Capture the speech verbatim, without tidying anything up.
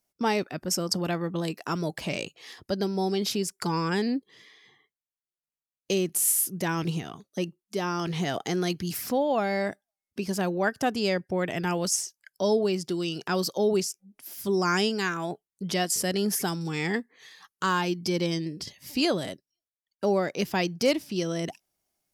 my episodes or whatever, but like I'm okay. But the moment she's gone, it's downhill, like downhill. And like before, because I worked at the airport and I was always doing, I was always flying out, jet setting somewhere, I didn't feel it. Or if I did feel it,